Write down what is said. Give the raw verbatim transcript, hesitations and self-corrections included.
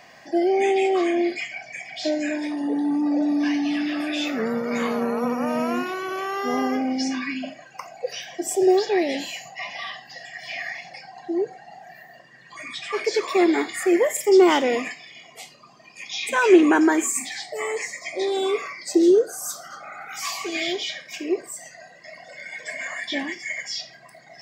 What's the matter? Hmm? Look at the camera. See, what's the matter? Tell me, mamas. Cheese? Cheese? Cheese? Yeah.